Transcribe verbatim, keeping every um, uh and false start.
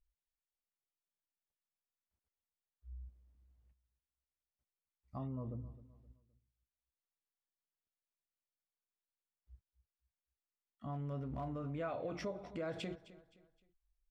Anladım. Anladım, anladım. Ya o çok gerçek